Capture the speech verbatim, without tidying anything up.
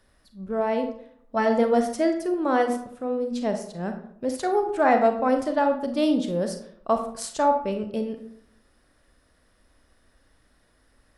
Bright. While they were still two miles from Winchester, Mister Hoopdriver pointed out the dangers of stopping in